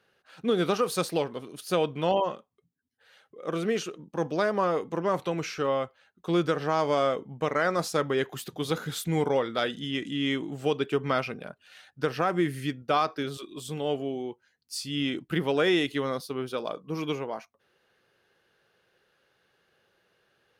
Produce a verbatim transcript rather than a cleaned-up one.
Ну, не те, що все сложно, все одно, розумієш, проблема проблема в тому, що коли держава бере на себе якусь таку захисну роль, да, і і вводить обмеження, державі віддати з знову ці привілеї, які вона на себе взяла, дуже-дуже важко.